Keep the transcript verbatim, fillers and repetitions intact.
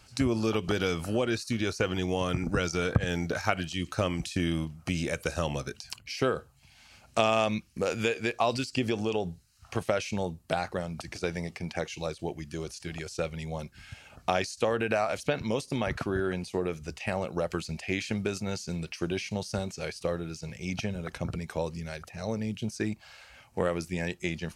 do a little bit of what is Studio seventy-one, Reza, and how did you come to be at the helm of it? Sure. Um, the, the, I'll just give you a little professional background because I think it contextualizes what we do at Studio seventy-one. I started out, I've spent most of my career in sort of the talent representation business in the traditional sense. I started as an agent at a company called United Talent Agency, where I was the agent